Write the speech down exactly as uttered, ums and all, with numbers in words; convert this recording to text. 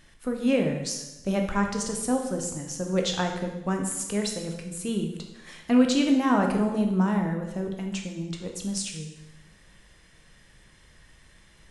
For years, they had practiced a selflessness of which I could once scarcely have conceived, and which even now I could only admire without entering into its mystery.